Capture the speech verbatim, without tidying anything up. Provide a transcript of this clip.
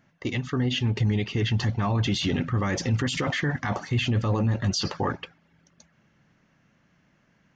The Information and Communication Technologies Unit provides infrastructure, application development, and support.